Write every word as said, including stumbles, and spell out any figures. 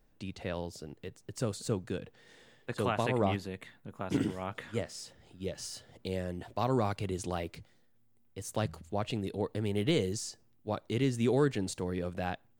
details, and it's it's so so good. The so classic music, the classic rock. Yes, yes. And Bottle Rocket is like, it's like watching the, or I mean, it is what it is the origin story of that